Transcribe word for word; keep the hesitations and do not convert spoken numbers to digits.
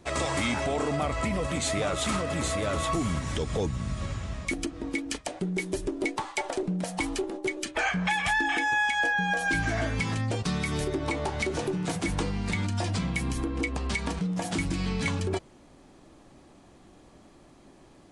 Y por Martí Noticias y noticias punto com.